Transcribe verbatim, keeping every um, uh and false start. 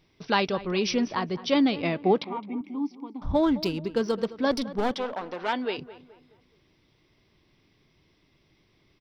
Flight operations at the Chennai airport have been closed for the whole day because of the flooded water on the runway.